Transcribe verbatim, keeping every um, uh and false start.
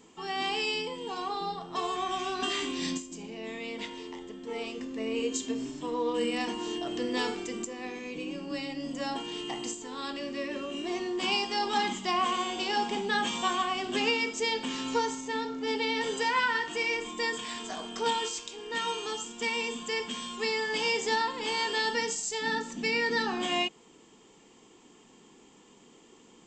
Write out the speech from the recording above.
Staring at the blank page before you, open up the dirty window, let the sun illuminate the words that you cannot find, reaching for something in the distance, so close you can almost taste it. Release your inhibitions, feel the rain.